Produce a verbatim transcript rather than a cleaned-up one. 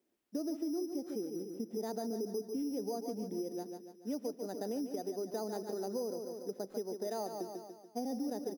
dove se non piacevi ti tiravano le bottiglie vuote di birra. Io fortunatamente avevo già un altro lavoro, lo facevo per hobby. Era dura per